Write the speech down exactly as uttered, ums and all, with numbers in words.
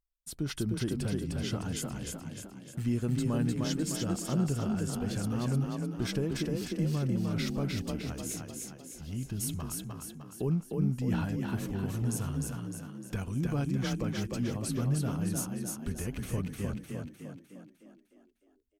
bestimmte italienische Eis. Während meine Geschwister andere Eisbecher nahmen, bestellte ich immer nur Spaghetti-Eis. Jedes Mal. Unten die halbgefrorene Sahne. Darüber die Spaghetti aus Vanilleeis, bedeckt von Erdbeeren.